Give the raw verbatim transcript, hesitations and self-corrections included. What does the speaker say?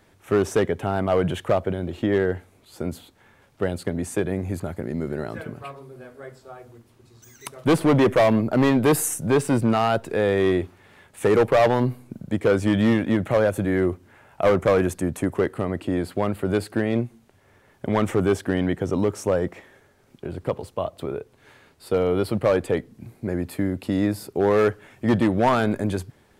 For the sake of time, I would just crop it into here. Since Brant's going to be sitting, he's not going to be moving around too much. Is that a problem with that right side? Which is this would be a problem. I mean, this this is not a fatal problem because you'd you'd probably have to do. I would probably just do two quick chroma keys, one for this green, and one for this green because it looks like there's a couple spots with it. So this would probably take maybe two keys, or you could do one and just